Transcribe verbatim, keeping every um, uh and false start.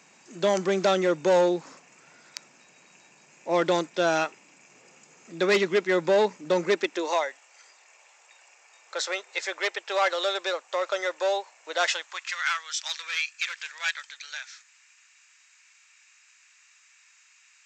don't bring down your bow, or don't uh, the way you grip your bow, don't grip it too hard, because when if you grip it too hard, a little bit of torque on your bow would actually put your arrows all the way either to the right or to the left.